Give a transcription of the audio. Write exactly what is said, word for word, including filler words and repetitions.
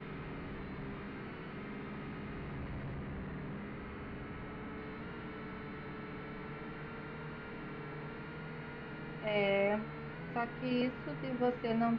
É, só que isso de você não